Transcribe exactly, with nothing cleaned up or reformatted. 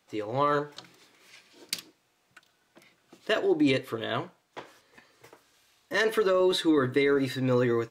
the alarm. That will be it for now. And for those who are very familiar with